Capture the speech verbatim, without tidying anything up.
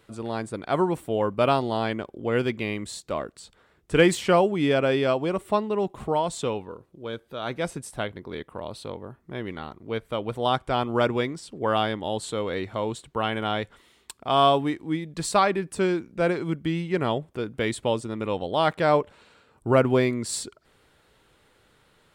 and lines than ever before. BetOnline, where the game starts. Today's show, we had a uh, we had a fun little crossover with uh, I guess it's technically a crossover, maybe not, with uh, with Locked On Red Wings, where I am also a host. Brian and I, uh, we we decided to that it would be, you know, that baseball's in the middle of a lockout. Red Wings